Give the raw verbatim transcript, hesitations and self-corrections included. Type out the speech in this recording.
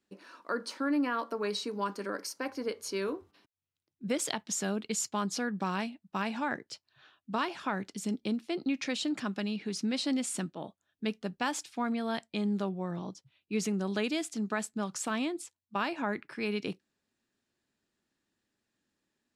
or turning out the way she wanted or expected it to. This episode is sponsored by ByHeart. ByHeart is an infant nutrition company whose mission is simple: make the best formula in the world. Using the latest in breast milk science, ByHeart created a